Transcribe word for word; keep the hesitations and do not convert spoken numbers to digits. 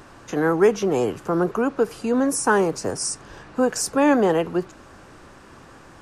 originated from a group of human scientists who experimented with